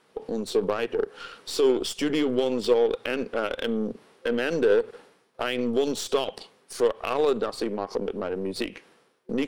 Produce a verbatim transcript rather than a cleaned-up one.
und so weiter. So Studio One soll en, äh, im, im Ende ein One-Stop für alle, das ich mache mit meiner Musik. Nicht